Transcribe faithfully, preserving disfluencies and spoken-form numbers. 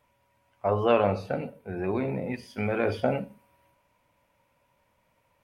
Aẓar-nsen d win issemrasen.